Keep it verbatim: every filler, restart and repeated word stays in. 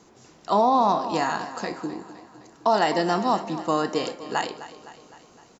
oh ya quite cool oh like the number of people that like